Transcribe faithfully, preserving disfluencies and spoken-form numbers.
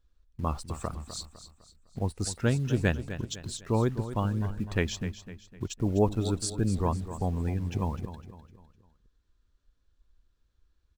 Master Franz, was the strange event which destroyed the fine reputation which the waters of Spinbronn formerly enjoyed.